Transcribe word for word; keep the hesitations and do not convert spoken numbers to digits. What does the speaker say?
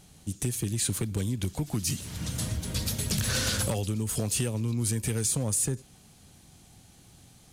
Félix Houphouët-Boigny de Cocody. Hors de nos frontières, nous nous intéressons à cette